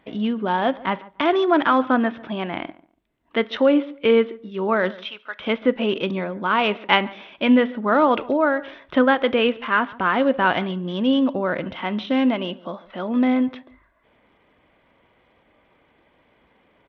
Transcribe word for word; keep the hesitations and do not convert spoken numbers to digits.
you love as anyone else on this planet. The choice is yours to participate in your life and in this world, or to let the days pass by without any meaning or intention, any fulfillment.